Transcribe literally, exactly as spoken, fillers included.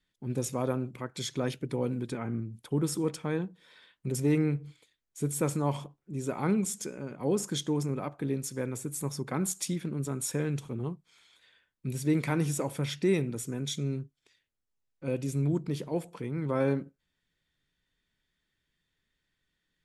Und das war dann praktisch gleichbedeutend mit einem Todesurteil. Und deswegen sitzt das noch, diese Angst, äh, ausgestoßen oder abgelehnt zu werden, das sitzt noch so ganz tief in unseren Zellen drin. Und deswegen kann ich es auch verstehen, dass Menschen äh, diesen Mut nicht aufbringen, weil